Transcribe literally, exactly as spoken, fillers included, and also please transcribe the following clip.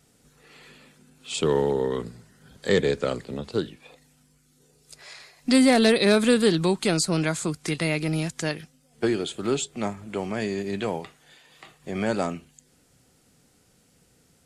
så är det ett alternativ. Det gäller övre Vilbokens hundrasjuttio lägenheter. Hyresförlusterna, de är ju idag emellan